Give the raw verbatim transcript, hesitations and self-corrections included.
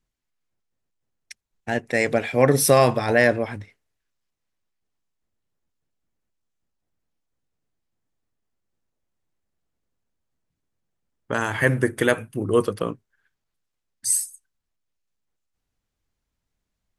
حتى يبقى الحوار صعب عليا لوحدي. بحب الكلاب والقطط، اه. بس